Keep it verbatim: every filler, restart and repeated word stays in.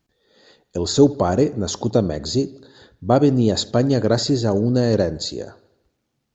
El seu pare, nascut a Mèxic, va venir a Espanya gràcies a una herència.